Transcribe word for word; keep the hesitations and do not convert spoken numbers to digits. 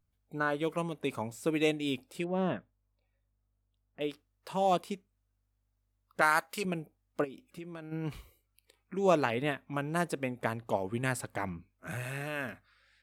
นายกรัฐมนตรีของสวีเดนอีกที่ว่าไอ้ท่อที่ก๊าซที่มันปริที่มันรั่วไหลเนี่ยมันน่าจะเป็นการก่อวินาศกรรมอ่า